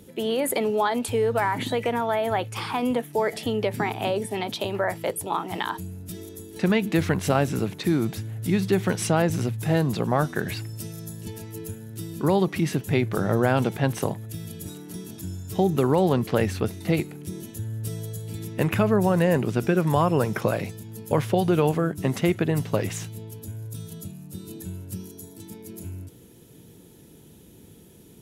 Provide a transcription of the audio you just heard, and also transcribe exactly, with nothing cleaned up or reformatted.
Bees in one tube are actually gonna lay like ten to fourteen different eggs in a chamber if it's long enough. To make different sizes of tubes, use different sizes of pens or markers. Roll a piece of paper around a pencil. Hold the roll in place with tape. And cover one end with a bit of modeling clay, or fold it over and tape it in place.